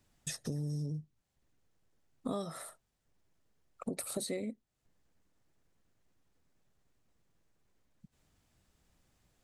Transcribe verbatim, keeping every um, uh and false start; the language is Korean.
음, 아, 어떡하지?